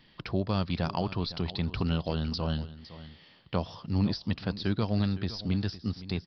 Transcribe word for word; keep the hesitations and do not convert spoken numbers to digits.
Oktober wieder Autos durch den Tunnel rollen sollen. Doch nun ist mit Verzögerungen bis mindestens Dezember